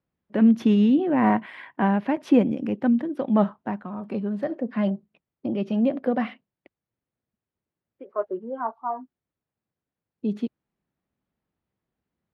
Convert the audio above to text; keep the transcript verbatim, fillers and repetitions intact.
Tâm trí và, à, phát triển những cái tâm thức rộng mở và có cái hướng dẫn thực hành những cái chánh niệm cơ bản. Chị có tính đi học không? Thì chị